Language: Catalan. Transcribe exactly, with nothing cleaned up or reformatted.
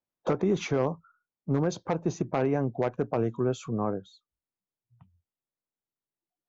Tot i això, només participaria en quatre pel·lícules sonores.